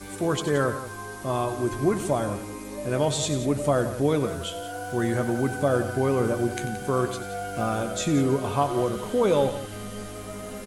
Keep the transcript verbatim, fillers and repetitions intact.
forced air uh, with wood fire, and I've also seen wood-fired boilers, where you have a wood-fired boiler that would convert uh, to a hot water coil